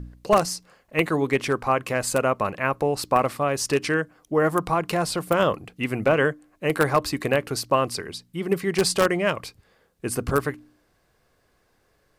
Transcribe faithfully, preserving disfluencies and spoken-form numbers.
Plus, Anchor will get your podcast set up on Apple, Spotify, Stitcher, wherever podcasts are found. Even better, Anchor helps you connect with sponsors, even if you're just starting out. It's the perfect